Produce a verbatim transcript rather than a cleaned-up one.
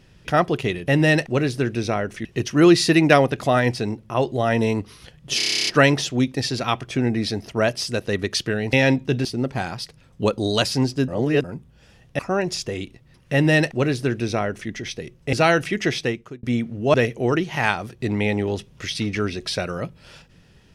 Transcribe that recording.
complicated. And then what is their desired future? It's really sitting down with the clients and outlining strengths, weaknesses, opportunities, and threats that they've experienced and the in the past. What lessons did they learn? And current state. And then what is their desired future state? A desired future state could be what they already have in manuals, procedures, et cetera.